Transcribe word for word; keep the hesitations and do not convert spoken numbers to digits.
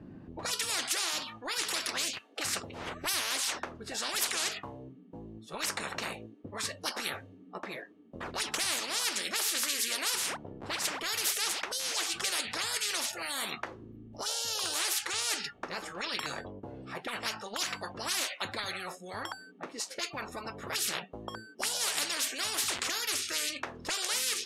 We're gonna do our job really quickly. Get some trash, which is always good. It's always good, okay? Where's it? Up here. Up here. Like playing laundry. This is easy enough. Take some dirty stuff. Oh, I can get a guard uniform. Oh, that's good. That's really good. I don't have to look or buy a guard uniform. I just take one from the prison. Oh, and there's no security thing to leave